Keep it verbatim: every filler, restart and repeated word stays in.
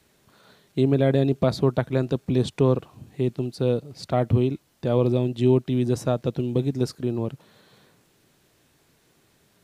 Email I D आणि password टाकल्यानंतर play store हे तुमचं स्टार्ट होईल. त्यावर जाऊन जिओ टी व्ही जसं आता तुम्ही बघितलं स्क्रीनवर